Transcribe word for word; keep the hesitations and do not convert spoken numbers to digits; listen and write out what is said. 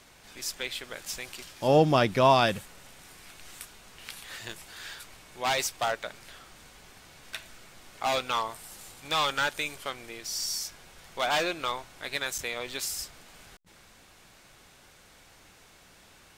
His spaceship and sink it. Oh my god. Why Spartan? Oh no. No, nothing from this. Well, I don't know. I cannot say. I'll just...